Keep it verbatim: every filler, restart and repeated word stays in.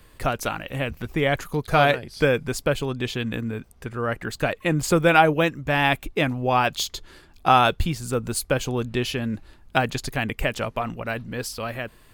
cuts on it. It had the theatrical cut, oh, nice. the the special edition, and the, the director's cut. And so then I went back and watched uh, pieces of the special edition uh, just to kind of catch up on what I'd missed. So I had